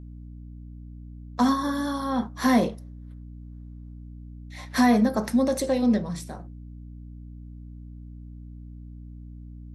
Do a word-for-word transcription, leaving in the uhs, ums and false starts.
ああ、はい。はい。なんか友達が読んでました。